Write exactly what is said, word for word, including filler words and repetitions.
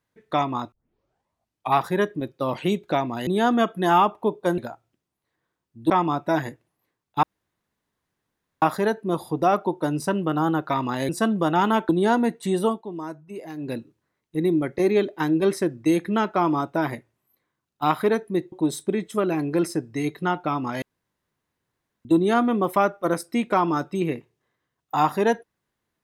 کام آتا، آخرت میں توحید کام آئے، دنیا میں اپنے آپ کو کنگا کام آتا ہے، آخرت میں خدا کو کنسن بنانا کام آئے۔ کنسن بنانا دنیا میں چیزوں کو مادی اینگل یعنی مٹیریل اینگل سے دیکھنا کام آتا ہے، آخرت میں کو اسپریچول اینگل سے دیکھنا کام آئے۔ دنیا میں مفاد پرستی کام آتی ہے، آخرت